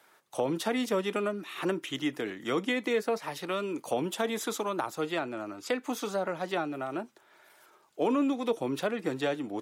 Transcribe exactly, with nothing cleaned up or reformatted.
검찰이 저지르는 많은 비리들 여기에 대해서 사실은 검찰이 스스로 나서지 않는 한은 셀프 수사를 하지 않는 한은 어느 누구도 검찰을 견제하지 못